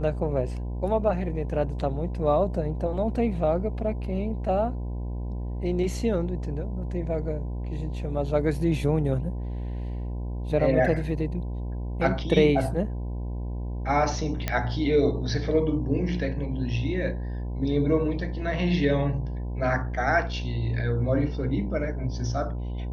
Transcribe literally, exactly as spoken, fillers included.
da conversa. Como a barreira de entrada tá muito alta, então não tem vaga para quem tá iniciando, entendeu? Não tem vaga que a gente chama as vagas de júnior, né? Geralmente é É, dividido em aqui, três, né? ah, sim, porque aqui eu, você falou do boom de tecnologia, me lembrou muito aqui na região, na C A T, eu moro em Floripa, né, como você sabe,